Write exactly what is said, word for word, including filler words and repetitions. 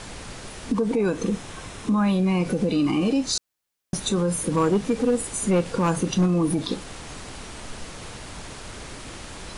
Dobro jutro. Moje ime je Katarina Erić. Ću vas voditi kroz svet klasične muzike.